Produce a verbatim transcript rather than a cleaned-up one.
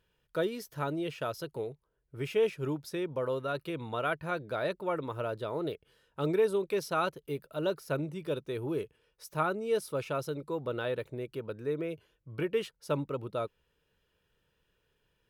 कई स्थानीय शासकों, विशेष रूप से बड़ौदा के मराठा गायकवाड़ महाराजाओं ने, अंग्रेज़ों के साथ एक अलग संधि करते हुए, स्थानीय स्वशासन को बनाए रखने के बदले में, ब्रिटिश संप्रभुता